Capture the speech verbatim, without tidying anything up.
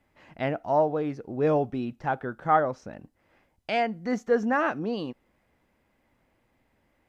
and always will be Tucker Carlson. And this does not mean